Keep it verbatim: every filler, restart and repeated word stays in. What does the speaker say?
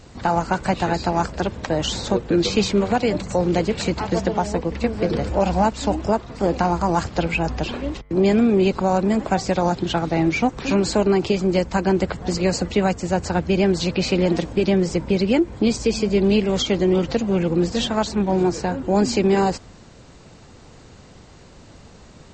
Далаға қайта-қайта лақтырып, соттың шешімі бар, енді қолында деп сөйтіп бізді баса көктеп, енді ұрғылап, соққылап далаға лақтырып жатыр. Менің екі баламмен квартира алатын жағдайым жоқ. Жұмыс орнынан кезінде Тагандеков бізге осы приватизацияға береміз, жекешелендіріп береміз деп берген. Не істесе де мейлі осы жерден өлтіріп, бөлігімізді шығарсын болмаса. он семья